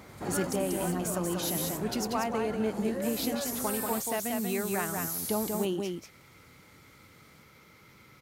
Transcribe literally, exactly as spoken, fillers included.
is a day in isolation, which is why they admit new patients twenty-four seven year-round. Don't wait.